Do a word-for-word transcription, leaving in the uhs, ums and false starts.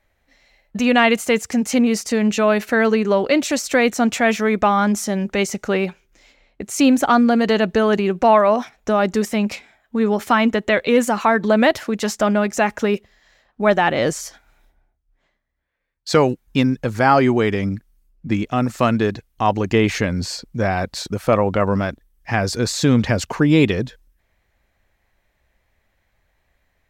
The United States continues to enjoy fairly low interest rates on treasury bonds, and basically it seems unlimited ability to borrow, though I do think we will find that there is a hard limit. We just don't know exactly where that is. So in evaluating the unfunded obligations that the federal government has assumed has created,